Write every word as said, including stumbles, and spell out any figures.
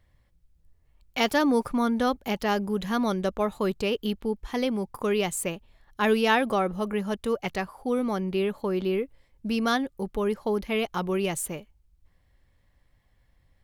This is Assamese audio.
এটা মুখমণ্ডপ এটা গুধামণ্ডপৰ সৈতে ই পূবফালে মুখ কৰি আছে আৰু ইয়াৰ গৰ্ভগৃহটো এটা শুৰ মন্দিৰ শৈলীৰ বিমান উপৰিসৌধেৰে আৱৰি আছে।